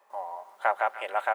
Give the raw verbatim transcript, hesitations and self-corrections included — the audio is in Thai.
อ๋อครับครับเห็นแล้วครับ